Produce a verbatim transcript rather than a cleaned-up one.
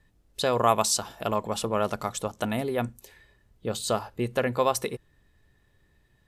seuraavassa elokuvassa vuodelta kaksituhattaneljä, jossa Peterin kovasti